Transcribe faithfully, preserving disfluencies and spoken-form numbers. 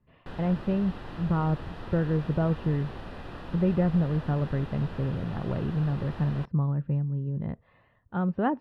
And I think Bob's Burgers, the Belchers, they definitely celebrate Thanksgiving in that way, even though they're kind of a smaller family unit. Um, so that's